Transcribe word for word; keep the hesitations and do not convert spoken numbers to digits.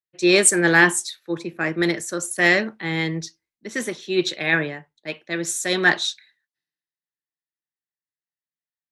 ideas in the last forty-five minutes or so, and this is a huge area. Like there is so much